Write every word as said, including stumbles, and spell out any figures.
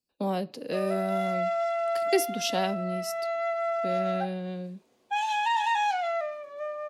От, е, якась душевність. Е,